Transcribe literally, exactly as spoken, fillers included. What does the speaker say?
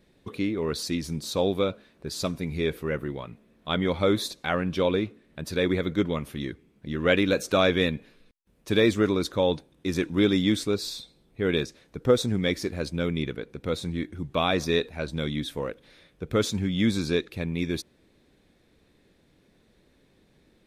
rookie or a seasoned solver, there's something here for everyone. I'm your host, Aaron Jolly, and today we have a good one for you. Are you ready? Let's dive in. Today's riddle is called, Is It Really Useless? Here it is. The person who makes it has no need of it. The person who, who buys it has no use for it. The person who uses it can neither